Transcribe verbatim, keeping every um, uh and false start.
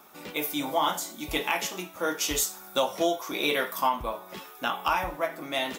If you want, you can actually purchase the whole creator combo. Now I recommend